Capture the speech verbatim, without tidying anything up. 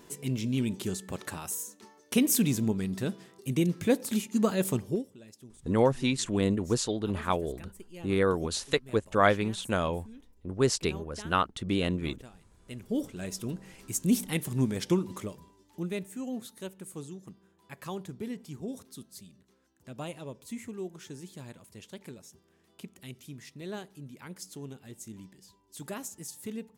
Engineering Kiosk Podcasts. Kennst du diese Momente, in denen plötzlich überall von Hochleistungs... The northeast wind whistled and howled. The air was thick with driving snow, and Wisting was not to be envied. Denn Hochleistung ist nicht einfach nur mehr Stundenkloppen. Und wenn Führungskräfte versuchen, Accountability hochzuziehen, dabei aber psychologische Sicherheit auf der Strecke lassen, kippt ein Team schneller in die Angstzone, als sie lieb ist. Zu Gast ist Philipp